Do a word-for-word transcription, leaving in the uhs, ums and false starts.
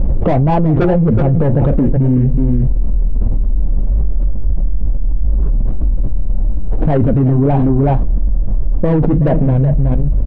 ก่อนหน้านี้ก็ยังเห็นทำตัวปกติดีใครจะไปรู้ล่ะรู้ล่ะเราคิดแบบนั้นแบบนั้น